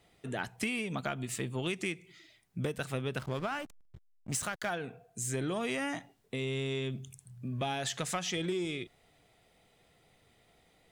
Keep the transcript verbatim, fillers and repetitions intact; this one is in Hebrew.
לדעתי, מכבי פייבוריטית, בטח ובטח בבית. משחק קל זה לא יהיה. בהשקפה שלי,